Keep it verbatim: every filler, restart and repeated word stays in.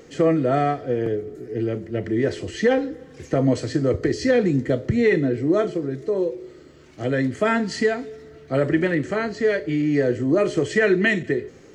Son la, eh, la, la prioridad social. Estamos haciendo especial hincapié en ayudar sobre todo a la infancia, a la primera infancia y ayudar socialmente